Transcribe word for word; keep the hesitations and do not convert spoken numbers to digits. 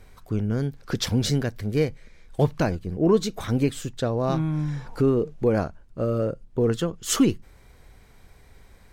갖고 있는 그 정신 같은 게 없다. 여기는 오로지 관객 숫자와 음. 그 뭐야 어 뭐라죠 수익